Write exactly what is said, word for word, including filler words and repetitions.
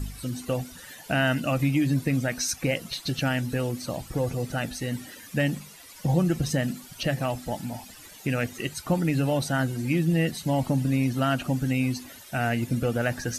some stuff, um, or if you're using things like Sketch to try and build sort of prototypes in, then one hundred percent check out Botmock. You know, it's, it's companies of all sizes using it, small companies, large companies. Uh, you can build Alexa